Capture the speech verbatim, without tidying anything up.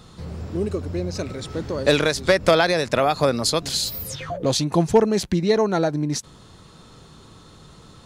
Lo único que piden es el respeto a el respeto al área del trabajo de nosotros. Los inconformes pidieron a la administración